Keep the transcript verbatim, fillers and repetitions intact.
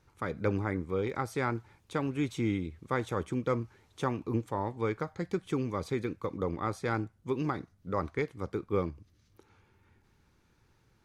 phải đồng hành với a sê an trong duy trì vai trò trung tâm trong ứng phó với các thách thức chung và xây dựng cộng đồng a sê an vững mạnh, đoàn kết và tự cường.